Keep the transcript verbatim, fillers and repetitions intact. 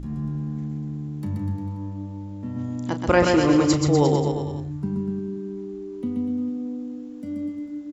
Отправь его мыть пол.